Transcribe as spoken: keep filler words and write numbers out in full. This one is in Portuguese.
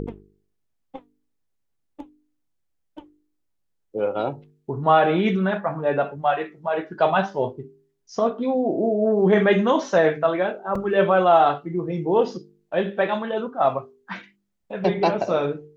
Uhum. Por marido, né? Pra mulher dar pro marido, pro marido ficar mais forte. Só que o, o, o remédio não serve, tá ligado? A mulher vai lá pedir o reembolso, aí ele pega a mulher do caba. É bem engraçado.